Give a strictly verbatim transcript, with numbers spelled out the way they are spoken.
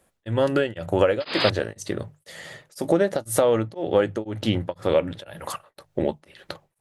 エムアンドエー に憧れがって感じじゃないですけど、そこで携わると割と大きいインパクトがあるんじゃないのかなと思っていると